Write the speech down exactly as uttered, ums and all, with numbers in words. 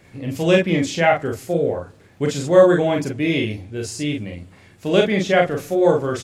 in Philippians chapter four, which is where we're going to be this evening. Philippians chapter four, verse